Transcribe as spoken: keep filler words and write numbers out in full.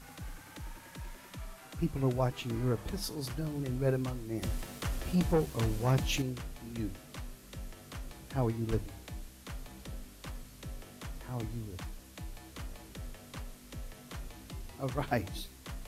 People are watching your epistles known and read among men. People are watching you. How are you living? How are you living? Arise,